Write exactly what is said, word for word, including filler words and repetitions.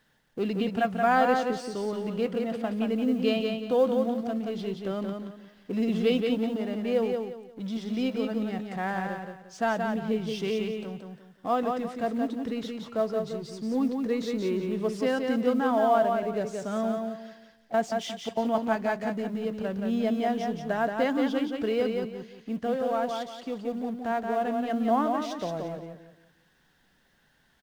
Eu liguei para várias pessoas, liguei para minha família, ninguém, todo mundo está me rejeitando. Eles veem que o número é meu e desligam na minha cara, sabe? Me rejeitam. Olha, eu tenho ficado muito triste por causa disso, muito triste mesmo. E você atendeu na hora a minha ligação, está se dispondo a pagar a academia para mim, a me ajudar, até arranjar emprego. Então eu acho que eu vou montar agora a minha nova história.